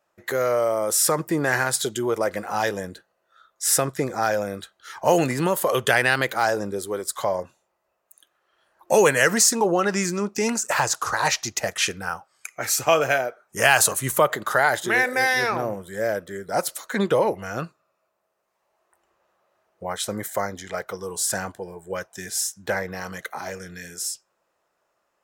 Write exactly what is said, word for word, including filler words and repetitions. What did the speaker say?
uh, something that has to do with like an island. Something island. Oh, and these motherfuckers, oh, Dynamic Island is what it's called. Oh, and every single one of these new things has crash detection now. I saw that. Yeah, so if you fucking crash, dude, man, it, it, it knows. Yeah, dude, that's fucking dope, man. Watch, let me find you like a little sample of what this Dynamic Island is.